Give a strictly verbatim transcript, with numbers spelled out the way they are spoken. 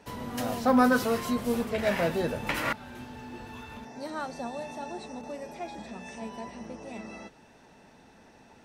上班的时候几乎是天天排队的。你好，想问一下，为什么会在菜市场开一家咖啡店？